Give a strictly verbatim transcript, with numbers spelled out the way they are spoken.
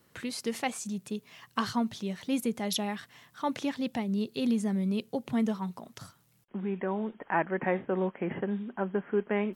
plus de facilité à remplir les étagères, remplir les paniers et les amener au point de rencontre. We don't advertise the location of the food bank.